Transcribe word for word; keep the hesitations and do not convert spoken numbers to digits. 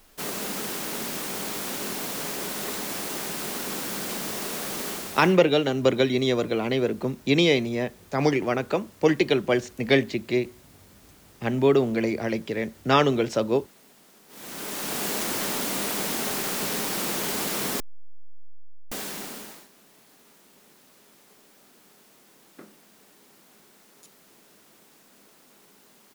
அன்பர்கள் நண்பர்கள் இனியவர்கள் அனைவருக்கும் இனிய இனிய தமிழ் வணக்கம். பொலிட்டிக்கல் பல்ஸ் நிகழ்ச்சிக்கு அன்போடு உங்களை அழைக்கிறேன். நான் உங்கள் சகோ.